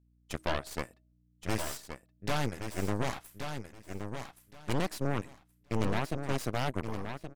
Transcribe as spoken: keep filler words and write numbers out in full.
Jafar said. Jafar said, "Diamond in the rough, diamond in the rough." The next morning, in the marketplace of Agrabah,